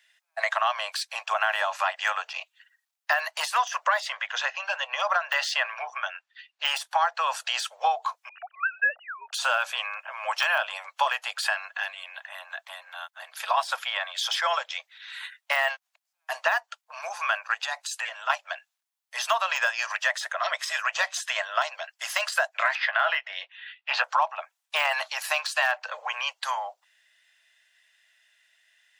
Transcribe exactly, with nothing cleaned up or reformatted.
and economics into an area of ideology. And it's not surprising because I think that the neo-Brandesian movement is part of this woke observed in more generally in politics and, and in in in, uh, in philosophy and in sociology. And and that movement rejects the Enlightenment. It's not only that it rejects economics, it rejects the Enlightenment. It thinks that rationality is a problem. And it thinks that we need to